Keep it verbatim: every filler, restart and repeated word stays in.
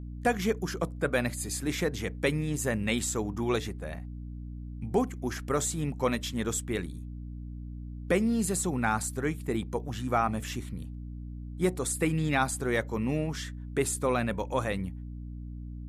Takže už od tebe nechci slyšet, že peníze nejsou důležité. Buď už prosím konečně dospělý. Peníze jsou nástroj, který používáme všichni. Je to stejný nástroj jako nůž, pistole nebo oheň.